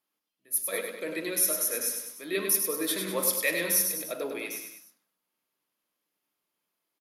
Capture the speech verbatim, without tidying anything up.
Despite continuous success, Williams' position was tenuous in other ways.